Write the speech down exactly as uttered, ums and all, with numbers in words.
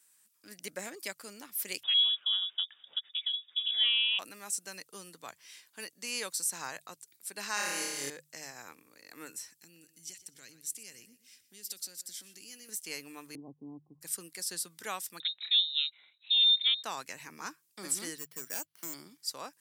Det behöver inte jag kunna, för det ja, nej, men alltså den är underbar. Hörrni, det är också så här att, för det här är ju eh, ja, men, en jättebra investering, men just också eftersom det är en investering och man vill att det ska funka, så är det så bra, för man kan dagar hemma med mm. fri returrätt. Mm. Så.